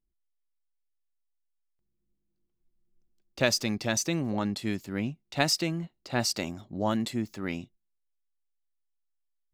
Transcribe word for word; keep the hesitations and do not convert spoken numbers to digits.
Testing, testing, one, two, three. Testing, testing, one, two, three.